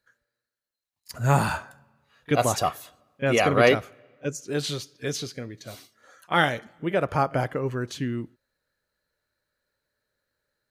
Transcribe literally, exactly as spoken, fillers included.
Ah, good That's luck. tough. Yeah, it's yeah, gonna right? be tough. It's it's just it's just gonna be tough. All right, we got to pop back over to